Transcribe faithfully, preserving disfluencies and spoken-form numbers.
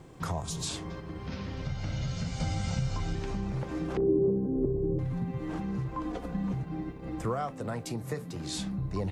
Costs. Throughout the nineteen fifties, the